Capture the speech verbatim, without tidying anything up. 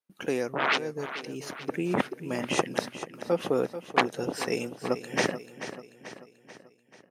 Unclear whether these brief mentions referred to the same location.